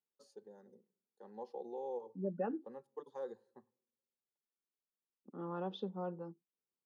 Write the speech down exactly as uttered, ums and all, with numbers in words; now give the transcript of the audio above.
ممثل يعني كان ما شاء الله ده بجد؟ فنان في كل حاجة. أنا ما أعرفش الحوار ده.